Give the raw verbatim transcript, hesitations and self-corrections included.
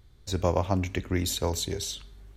is above one hundred degrees Celsius.